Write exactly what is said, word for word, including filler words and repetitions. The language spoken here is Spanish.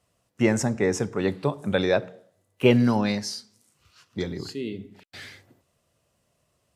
piensan que es el proyecto, en realidad, ¿qué no es Vía Libre? Sí.